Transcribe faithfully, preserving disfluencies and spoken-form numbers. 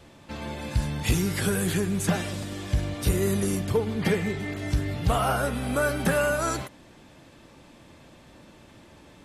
一个人在夜里碰杯，慢慢的